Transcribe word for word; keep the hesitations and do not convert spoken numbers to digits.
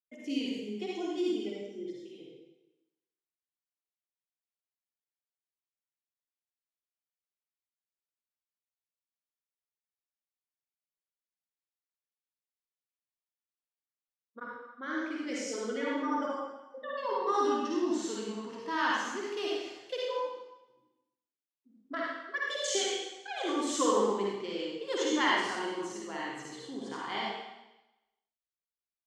Divertirsi, che vuol dire divertirsi? Ma ma anche questo non è un modo non è un modo giusto di comportarsi, perché perché tu ma ma che c'è ma io non sono come te, io ci penso alle conseguenze, scusa, eh.